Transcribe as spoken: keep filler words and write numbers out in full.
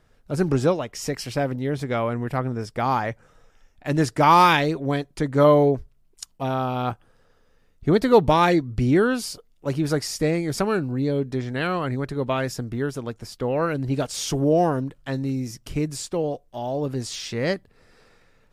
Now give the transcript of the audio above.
I was in Brazil like six or seven years ago, and we we're talking to this guy, and this guy went to go, uh, he went to go buy beers. Like he was like staying, he was somewhere in Rio de Janeiro, and he went to go buy some beers at like the store, and then he got swarmed, and these kids stole all of his shit.